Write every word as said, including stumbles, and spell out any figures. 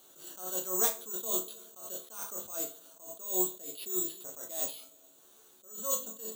are the direct result of the sacrifice of those they choose to forget. The result of this